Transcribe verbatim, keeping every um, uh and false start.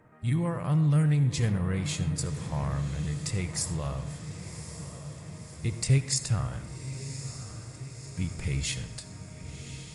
You are unlearning generations of harm, and it takes love. It takes time. Be patient.